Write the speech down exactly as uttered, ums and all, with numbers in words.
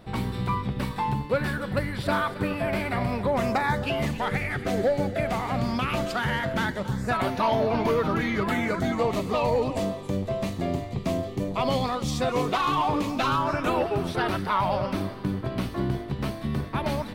Well, there's a place I've been and I'm going back. If I have to walk it on my track back down a town where the real, real, real road flows. I'm gonna settle down, down in old Santa Town. I want to